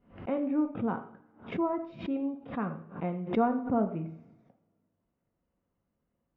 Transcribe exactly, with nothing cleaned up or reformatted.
Andrew Clarke, Chua Chim Kang and John Purvis.